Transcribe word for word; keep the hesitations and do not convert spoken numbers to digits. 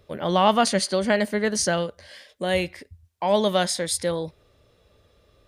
when a lot of us are still trying to figure this out. Like, all of us are still